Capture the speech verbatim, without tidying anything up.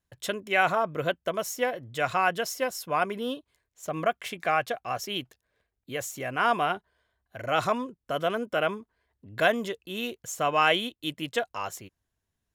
गच्छन्त्याः बृहत्तमस्य जहाजस्य स्वामिनी संरक्षिका च आसीत्, यस्य नाम रहम् तदनन्तरं गञ्ज इ सवाई इति च आसीत्।